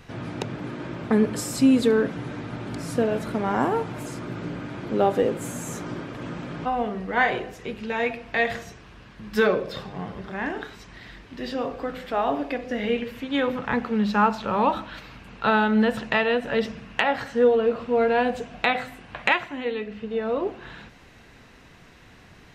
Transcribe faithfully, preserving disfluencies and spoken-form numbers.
een Caesar salad gemaakt. Love it. Alright, ik lijk echt dood gewoon oprecht. Het is al kwart voor twaalf. Ik heb de hele video van aankomende zaterdag um, net geëdit. Hij is echt heel leuk geworden. Het is echt, echt een hele leuke video.